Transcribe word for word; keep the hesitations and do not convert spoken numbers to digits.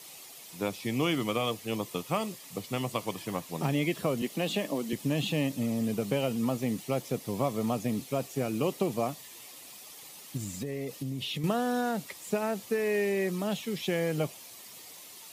והשינוי במדד המחירים לצרכן ב-שנים עשר חודשים האחרונים. אני אגיד לך, עוד לפני ש... עוד לפני שנדבר על מה זה אינפלציה טובה ומה זה אינפלציה לא טובה, זה נשמע קצת משהו של...